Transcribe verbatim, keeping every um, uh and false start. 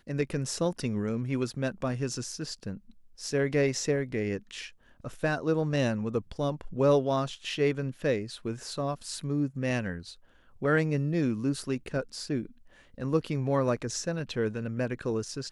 In the consulting room he was met by his assistant, Sergei Sergeyitch, a fat little man with a plump, well-washed, shaven face with soft, smooth manners, wearing a new, loosely cut suit, and looking more like a senator than a medical assistant.